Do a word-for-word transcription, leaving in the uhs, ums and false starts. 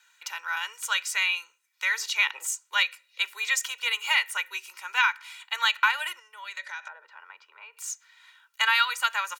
ten runs, like saying there's a chance. Like if we just keep getting hits, like we can come back. And like I would annoy the crap out of a ton of my teammates. And I always thought that was a